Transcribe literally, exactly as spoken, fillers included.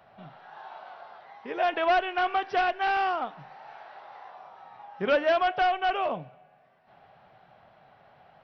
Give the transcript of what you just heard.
ఇలాంటి వారిని నమ్మచ్చా అన్న? ఈరోజు ఏమంటా ఉన్నారు?